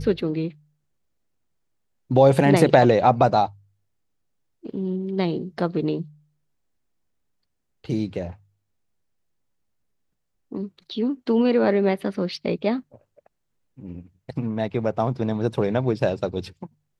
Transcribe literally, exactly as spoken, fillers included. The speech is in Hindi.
सोचूंगी। बॉयफ्रेंड से नहीं। पहले, अब बता। हम्म, नहीं कभी नहीं। ठीक है। हम्म, क्यों तू मेरे बारे में ऐसा सोचता है क्या? हम्म, मैं क्यों बताऊं, तूने मुझे थोड़ी ना पूछा ऐसा कुछ।